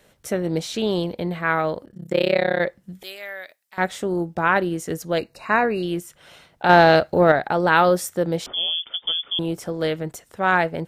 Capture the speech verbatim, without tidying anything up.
to the machine, and how their their actual bodies is what carries uh, or allows the machine you to live and to thrive. And